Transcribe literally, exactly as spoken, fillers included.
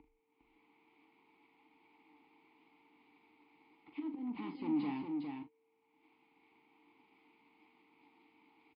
Cabin passenger.